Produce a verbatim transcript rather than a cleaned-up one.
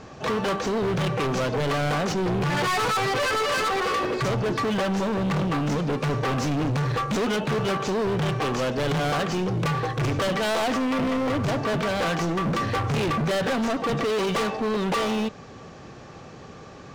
చూడ చూడకు వగలాది సొగసుల మోమును ముదుపుకొని తుర తుర చూడకు వగలాడి ఇతగాడు గతగాడు ఇద్దరమొకటే ఎప్పుడై